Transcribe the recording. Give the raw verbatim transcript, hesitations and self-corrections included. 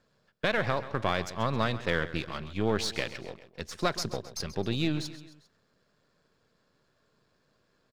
BetterHelp provides online therapy on your schedule. It's flexible, simple to use.